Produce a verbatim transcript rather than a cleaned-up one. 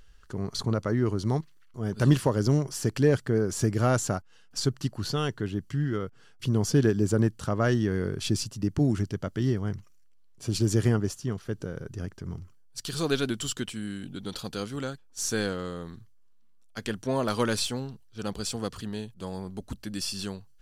ce qu'on n'a pas eu heureusement. Ouais, tu as mille fois raison, c'est clair que c'est grâce à ce petit coussin que j'ai pu euh, financer les, les années de travail euh, chez City Depot où je n'étais pas payé. Ouais. C'est, je les ai réinvestis en fait euh, directement. Ce qui ressort déjà de tout ce que tu, de notre interview là, c'est euh, à quel point la relation, j'ai l'impression, va primer dans beaucoup de tes décisions.